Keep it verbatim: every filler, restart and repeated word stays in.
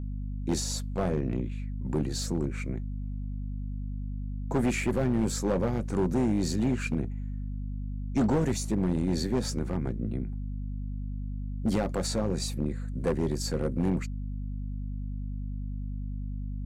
из спальней были слышны. К увещеванию слова, труды излишны, и горести мои известны вам одним. Я опасалась в них довериться родным,